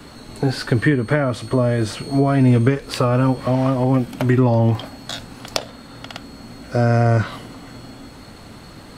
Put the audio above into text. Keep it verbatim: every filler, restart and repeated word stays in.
This computer power supply is whining a bit, so I don't I won't be long. Uh,